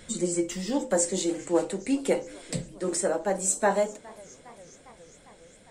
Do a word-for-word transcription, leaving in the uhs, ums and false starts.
Je les ai toujours parce que j'ai une peau atopique, donc ça ne va pas disparaître.